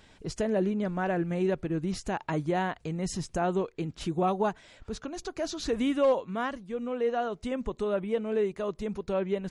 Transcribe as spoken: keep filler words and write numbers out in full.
Está en la línea Mara Almeida, periodista allá en ese estado, en Chihuahua. Pues con esto que ha sucedido, Mar, yo no le he dado tiempo todavía, no le he dedicado tiempo todavía en